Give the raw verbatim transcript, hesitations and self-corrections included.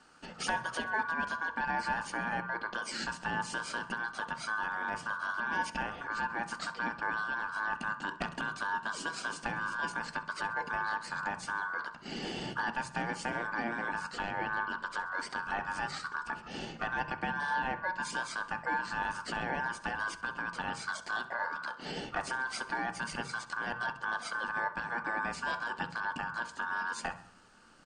Все-таки удивительно поражаться работу путешествия соседями типичного разного еврейской уже двадцать четвёртого июня в девятнадцать открытия пищевой стало известно, что Петербург не обсуждаться не будут. А это стало серьезным разочарованием для петербургских правозащитников. Однако помимо работы сессии такое же разочарование стало испытывать российские поводы. Оценив ситуацию с российскими объектами в Европе, годы наследия такими карточными лица.